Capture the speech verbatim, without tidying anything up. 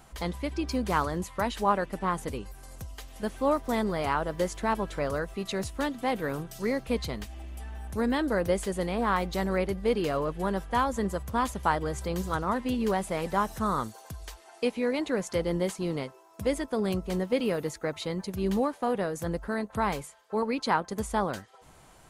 and fifty-two gallons fresh water capacity. The floor plan layout of this travel trailer features front bedroom, rear kitchen. Remember, this is an A I-generated video of one of thousands of classified listings on R V U S A dot com. If you're interested in this unit, visit the link in the video description to view more photos and the current price, or reach out to the seller.